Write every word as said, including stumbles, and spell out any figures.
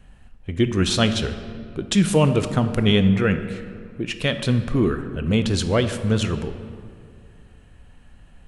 A good reciter, but too fond of company and drink, which kept him poor and made his wife miserable.